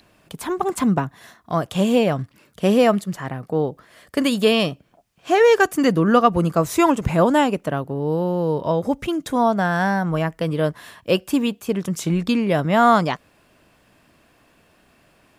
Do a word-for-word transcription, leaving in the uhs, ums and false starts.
찬방찬방. 어, 개헤엄. 개헤엄 좀 잘하고. 근데 이게 해외 같은 데 놀러가 보니까 수영을 좀 배워놔야겠더라고. 어, 호핑 투어나 뭐 약간 이런 액티비티를 좀 즐기려면 약